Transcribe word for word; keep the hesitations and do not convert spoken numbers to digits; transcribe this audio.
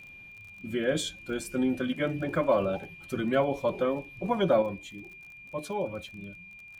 Wiesz, to jest ten inteligentny kawaler, który miał ochotę, opowiadałam ci, pocałować mnie.